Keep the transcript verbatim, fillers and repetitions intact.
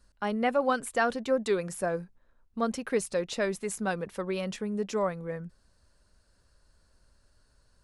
I never once doubted your doing so. Monte Cristo chose this moment for re-entering the drawing-room.